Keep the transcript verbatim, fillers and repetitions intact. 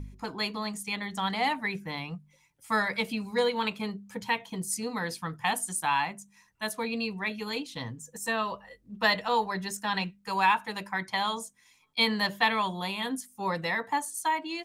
put labeling standards on everything. For if you really want to can protect consumers from pesticides, that's where you need regulations. So, but, oh, we're just going to go after the cartels in the federal lands for their pesticide use.